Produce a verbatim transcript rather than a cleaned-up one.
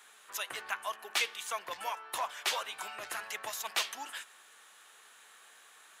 यता अर्को केटीसँग म बढी घुम्न जान्थे बसन्तपुर